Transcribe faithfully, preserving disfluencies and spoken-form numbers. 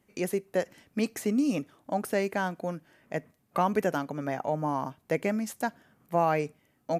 Ja sitten miksi niin? Onko se ikään kuin, että kampitetaanko me meidän omaa tekemistä vai onko